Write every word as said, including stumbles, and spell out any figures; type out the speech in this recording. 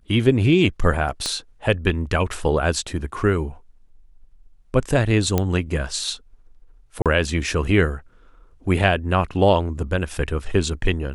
Even he, perhaps, had been doubtful as to the crew. But that is only guess, for as you shall hear, we had not long the benefit of his opinion.